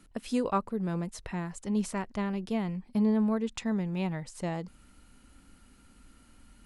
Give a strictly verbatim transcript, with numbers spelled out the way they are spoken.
A few awkward moments passed, and he sat down again, and in a more determined manner said,